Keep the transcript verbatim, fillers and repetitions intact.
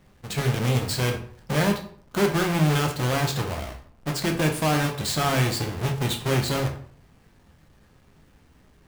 He turned to me and said, "Matt, go bring in enough to last a while. Let's get that fire up to size and hook this place up."